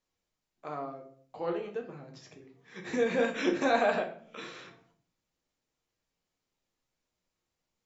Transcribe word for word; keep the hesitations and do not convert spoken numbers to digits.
Uh, calling them? Ah, just kidding.